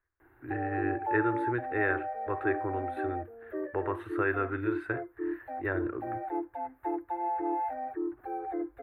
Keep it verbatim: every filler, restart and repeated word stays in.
Adam Smith eğer Batı ekonomisinin babası sayılabilirse, yani